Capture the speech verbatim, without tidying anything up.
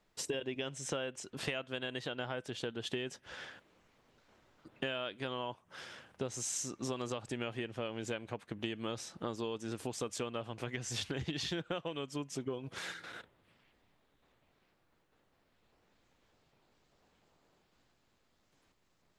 der die ganze Zeit fährt, wenn er nicht an der Haltestelle steht. Ja, genau. Das ist so eine Sache, die mir auf jeden Fall irgendwie sehr im Kopf geblieben ist. Also diese Frustration davon vergesse ich nicht, auch nur zuzugucken.